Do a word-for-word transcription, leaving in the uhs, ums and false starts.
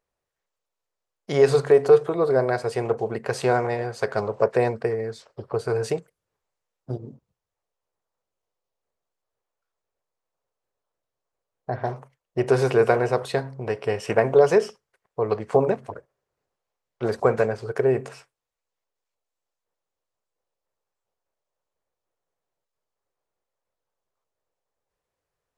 Y esos créditos pues los ganas haciendo publicaciones, sacando patentes y cosas así. Y- ajá. Y entonces les dan esa opción de que si dan clases o lo difunden, les cuentan esos créditos.